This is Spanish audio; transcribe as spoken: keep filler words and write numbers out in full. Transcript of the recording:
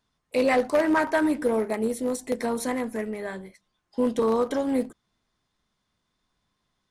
El alcohol mata microorganismos que causan enfermedades, junto a otros microorganismos.